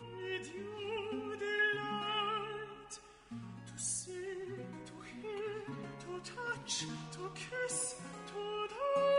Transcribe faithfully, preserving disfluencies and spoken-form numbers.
Did you delight to see, to hear, to touch, to kiss, to